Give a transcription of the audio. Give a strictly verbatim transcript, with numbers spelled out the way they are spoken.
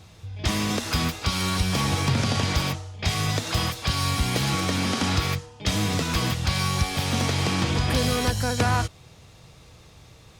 僕の中が